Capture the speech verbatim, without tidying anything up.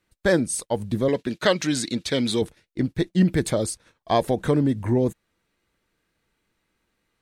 expense of developing countries in terms of imp- impetus uh, for economic growth.